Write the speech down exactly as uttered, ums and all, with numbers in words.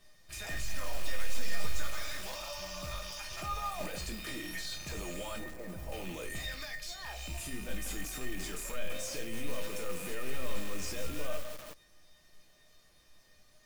Rest in peace to the one and only Q ninety-three point three is your friend, setting you up with our very own Lizette Love.